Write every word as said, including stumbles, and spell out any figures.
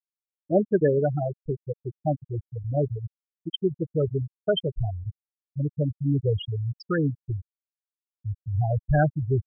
And today the House takes up this controversial measure, which gives the President special power when it comes to negotiating trade treaties. If the House passes this